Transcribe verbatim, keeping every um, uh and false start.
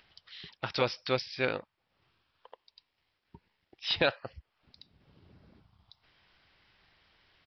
Ach, du hast, du hast ja. Tja.